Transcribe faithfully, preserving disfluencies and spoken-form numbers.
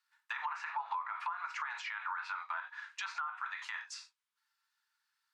They want to say, well, look, I'm fine with transgenderism, but just not for the kids.